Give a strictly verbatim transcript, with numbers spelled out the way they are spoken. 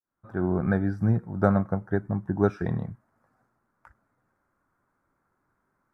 новизны в данном конкретном приглашении.